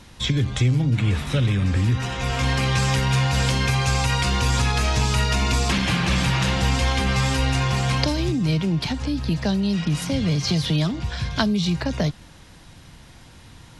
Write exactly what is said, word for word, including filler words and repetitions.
지금 대문기 살려온데 또이 내림 차대 기강이 디세베 지수양 아메리카다